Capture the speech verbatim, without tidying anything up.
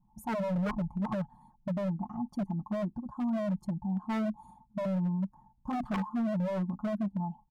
sau này mình thấy là mình đã trở thành một con người tốt hơn, trưởng thành hơn, mình thông thái hơn nhiều của công việc này.